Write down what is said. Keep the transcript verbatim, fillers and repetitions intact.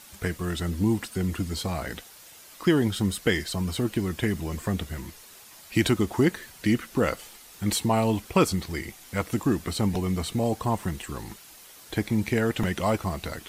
papers and moved them to the side, clearing some space on the circular table in front of him. He took a quick, deep breath and smiled pleasantly at the group assembled in the small conference room, taking care to make eye contact